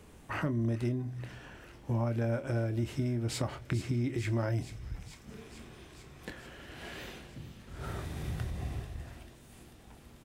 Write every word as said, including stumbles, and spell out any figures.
Muhammedin ve ala alihi ve sahbihi ecmaîn.